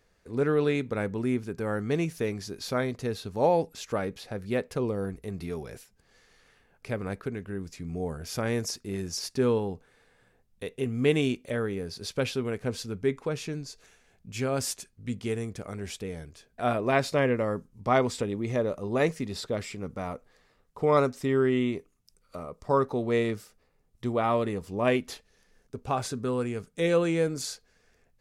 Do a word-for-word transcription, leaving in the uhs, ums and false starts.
literally, but I believe that there are many things that scientists of all stripes have yet to learn and deal with. Kevin, I couldn't agree with you more. Science is still, in many areas, especially when it comes to the big questions, just beginning to understand. Uh, last night at our Bible study, we had a, a lengthy discussion about quantum theory, uh, particle wave duality of light, the possibility of aliens,